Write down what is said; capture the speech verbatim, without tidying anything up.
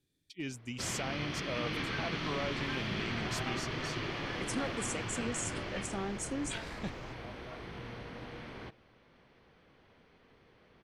is the science of categorizing and naming species. It's not the sexiest of sciences.